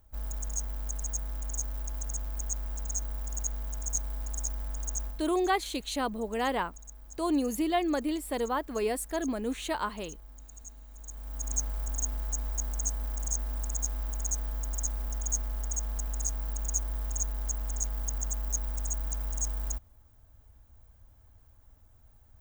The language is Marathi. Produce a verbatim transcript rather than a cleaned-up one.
तुरुंगात शिक्षा भोगणारा तो न्यूझीलंडमधील सर्वात वयस्कर मनुष्य आहे.